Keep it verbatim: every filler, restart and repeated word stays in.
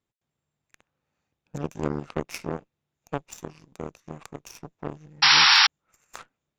Нет, я не хочу обсуждать, я хочу поверить.